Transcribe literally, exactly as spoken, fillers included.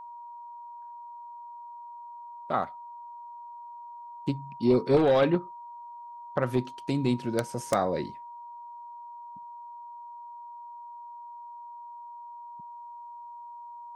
Tá. E eu, eu olho pra ver o que, que tem dentro dessa sala aí.